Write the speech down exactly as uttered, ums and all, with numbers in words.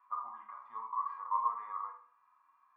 La publicación Conservador R